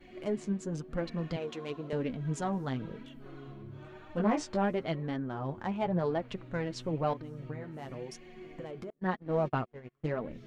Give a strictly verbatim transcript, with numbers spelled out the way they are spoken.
Instances of personal danger may be noted in his own language. When I started at Menlo, I had an electric furnace for welding rare metals that I did not know about very clearly.